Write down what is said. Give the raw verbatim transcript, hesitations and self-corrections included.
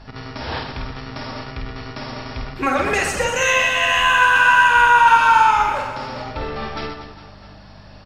Mister